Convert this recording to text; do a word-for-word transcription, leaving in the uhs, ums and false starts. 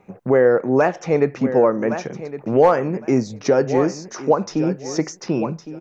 where left-handed people are mentioned. One is Judges twenty sixteen.